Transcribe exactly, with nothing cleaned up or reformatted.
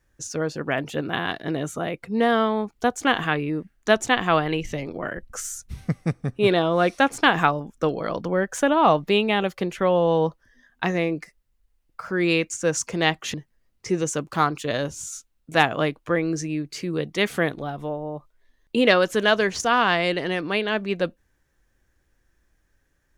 throws a wrench in that and is like, no, that's not how you, that's not how anything works. You know, like, that's not how the world works at all. Being out of control, I think, creates this connection to the subconscious that like brings you to a different level. You know, it's another side, and it might not be the